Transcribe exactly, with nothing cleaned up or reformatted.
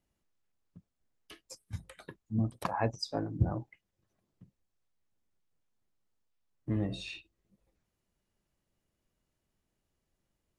أنا كنت حاسس فعلا من الأول. ماشي.